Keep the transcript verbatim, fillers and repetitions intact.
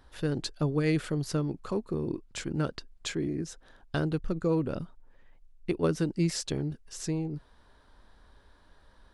elephant away from some cocoa nut trees and a pagoda. It was an Eastern scene.